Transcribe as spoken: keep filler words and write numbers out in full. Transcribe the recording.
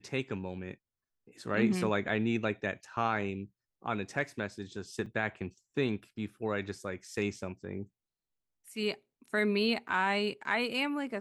take a moment, right? Mm-hmm. So like I need like that time on a text message to sit back and think before I just like say something. See, for me, I I am like a